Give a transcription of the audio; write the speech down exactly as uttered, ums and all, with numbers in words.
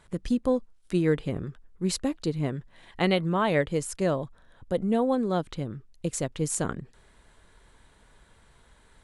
The people feared him, respected him, and admired his skill, but no one loved him except his son.